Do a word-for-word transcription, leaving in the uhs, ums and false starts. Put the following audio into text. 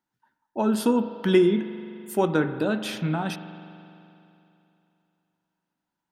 Also played for the Dutch national